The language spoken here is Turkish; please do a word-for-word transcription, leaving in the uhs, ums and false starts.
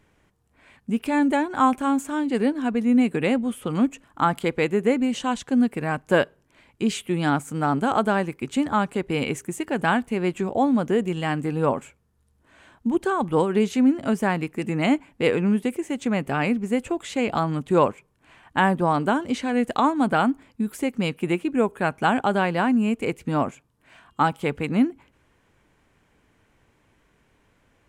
Diken'den Altan Sancar'ın haberine göre bu sonuç A K P'de de bir şaşkınlık yarattı. İş dünyasından da adaylık için A K P'ye eskisi kadar teveccüh olmadığı dillendiriliyor. Bu tablo rejimin özelliklerine ve önümüzdeki seçime dair bize çok şey anlatıyor. Erdoğan'dan işaret almadan yüksek mevkideki bürokratlar adaylığa niyet etmiyor. A K P'nin